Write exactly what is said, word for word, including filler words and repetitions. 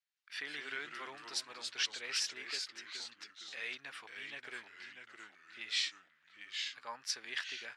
Viele Gründe, warum dass wir unter Stress liegen, und einer von meinen Gründen ist ein ganz wichtiger.